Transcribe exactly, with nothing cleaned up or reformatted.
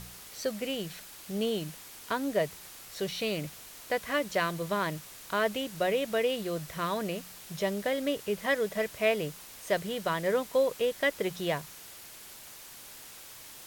सुग्रीव, नील, अंगद, सुषेण, तथा जांबवान, आदि बड़े बड़े योद्धाओं ने, जंगल में इधर उधर फैले, सभी वानरों को एकत्र किया।